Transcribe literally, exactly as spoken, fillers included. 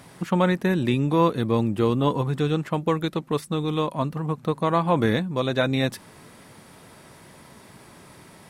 শুমারিতে লিঙ্গ এবং যৌন অভিযোজন সম্পর্কিত প্রশ্নগুলো অন্তর্ভুক্ত করা হবে বলে জানিয়েছে।